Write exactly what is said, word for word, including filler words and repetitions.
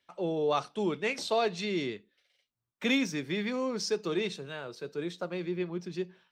O Arthur, nem só de crise vive os setoristas, né? Os setoristas também vivem muito de